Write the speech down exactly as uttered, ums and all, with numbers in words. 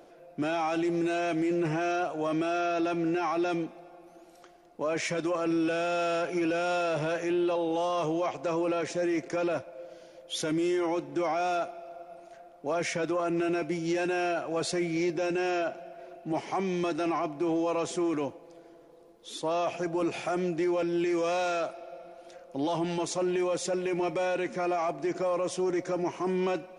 ما علمنا منها وما لم نعلم، وأشهد أن لا إله إلا الله وحده لا شريك له سميع الدعاء، وأشهد أن نبينا وسيدنا محمدًا عبده ورسوله صاحب الحمد واللواء. اللهم صل وسلم وبارك على عبدك ورسولك محمد